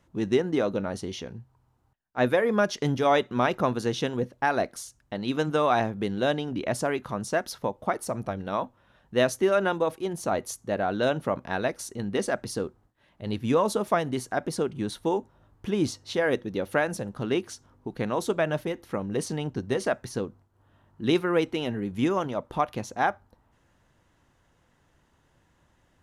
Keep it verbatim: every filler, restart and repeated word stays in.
within the organization. I very much enjoyed my conversation with Alex, and even though I have been learning the S R E concepts for quite some time now, there are still a number of insights that I learned from Alex in this episode. And if you also find this episode useful, please share it with your friends and colleagues who can also benefit from listening to this episode. Leave a rating and review on your podcast app.